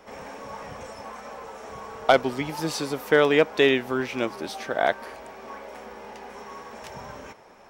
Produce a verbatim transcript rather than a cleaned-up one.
I believe this is a fairly updated version of this track.